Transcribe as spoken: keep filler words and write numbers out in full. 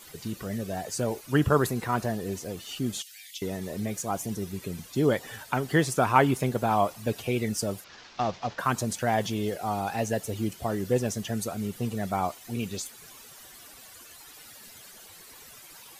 deeper into that. So repurposing content is a huge strategy, and it makes a lot of sense if you can do it. I'm curious as to how you think about the cadence of of, of content strategy, uh, as that's a huge part of your business in terms of, I mean, thinking about, we need just